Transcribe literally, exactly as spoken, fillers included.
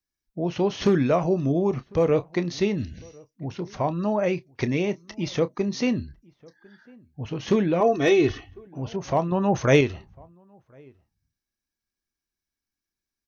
Og så sulla ho mor på røkken sin, og så fann ho ei knet i søkken sin. Og så sulla ho meir, og så fann ho no fleir.